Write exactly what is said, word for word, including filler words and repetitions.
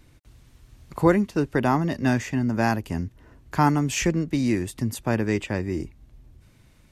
According to the predominant notion in the Vatican, condoms shouldn't be used in spite of H I V.